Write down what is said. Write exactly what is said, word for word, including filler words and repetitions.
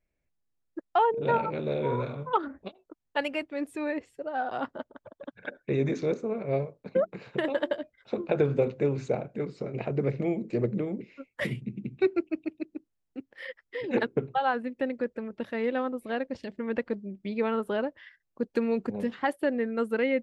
اوه لا لا لا. نو. انا جيت من سويسرا. هي دي سويسرا اه. هتفضل توسع توسع لحد ما تموت يا مجنون. انا والله العظيم تاني كنت متخيله وانا صغيره، عشان الفيلم ده كنت بيجي وانا صغيره. كنت م... كنت حاسه ان النظريه